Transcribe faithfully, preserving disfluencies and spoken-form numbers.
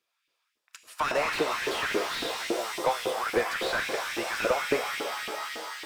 financial distress going one event per second, because I don't think